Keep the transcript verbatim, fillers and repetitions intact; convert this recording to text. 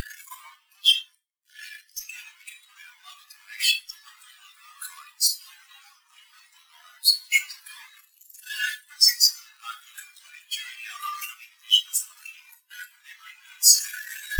During our upcoming vision of looking at memory notes.